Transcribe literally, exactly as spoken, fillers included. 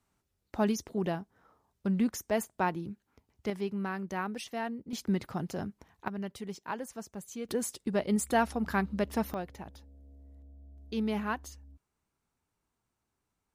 Pollys Bruder und Luke's Best Buddy, der wegen Magen-Darm-Beschwerden nicht mit konnte, aber natürlich alles, was passiert ist, über Insta vom Krankenbett verfolgt hat. Emir hat